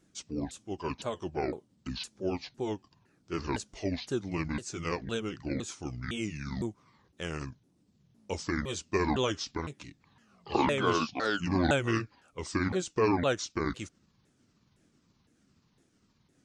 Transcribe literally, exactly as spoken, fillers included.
sportsbook I talk about is sportsbook that has posted limits, and that limit goes for me, you, and a famous bettor like Spanky. Hey guys, hey, you know what I mean? A famous bettor like Spanky.